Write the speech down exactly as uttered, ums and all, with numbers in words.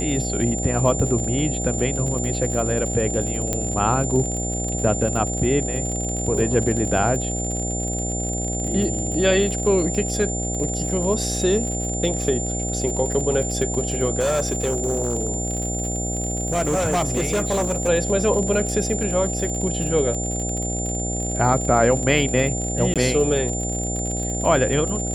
Isso, e tem a rota do mid também. Normalmente a galera pega ali um mago que dá dano A P, né? Poder de habilidade. E, e aí, tipo, o que que você, o que que você tem feito? Tipo assim, qual que é o boneco que você curte jogar? Você tem algum... Mano, ah, esqueci a palavra pra isso, mas é o boneco que você sempre joga, que você curte jogar. Ah, tá, é o main, né? É isso, o main. o main. Olha, eu não,